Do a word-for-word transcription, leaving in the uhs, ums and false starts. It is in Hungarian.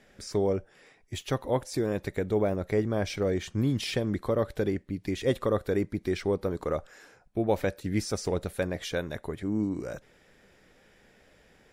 szól, és csak akciójeleneteket dobálnak egymásra, és nincs semmi karakterépítés. Egy karakterépítés volt, amikor a Boba Fett visszaszólt a Fennec Shennek, hogy hú, hát